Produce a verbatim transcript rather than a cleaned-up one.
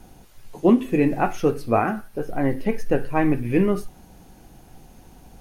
Grund für den Absturz war, dass eine Textdatei mit Windows